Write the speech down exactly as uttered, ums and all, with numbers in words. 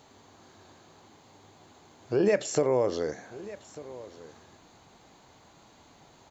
лепс рожи